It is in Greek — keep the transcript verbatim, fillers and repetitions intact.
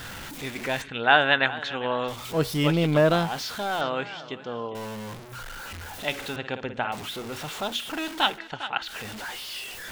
Ειδικά στην Ελλάδα δεν έχουμε, ξέρω εγώ. Όχι, είναι η μέρα. Πάσχα, όχι και το. Έκτο δεκαπέντε Αύγουστο δεν θα φας κρεατάκι, θα φας κρεατάκι.